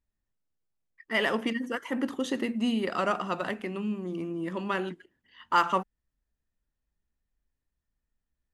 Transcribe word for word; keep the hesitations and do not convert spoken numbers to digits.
آه، لا، وفي ناس بقى تحب تخش تدي آرائها بقى كأنهم يعني هما اللي عقب.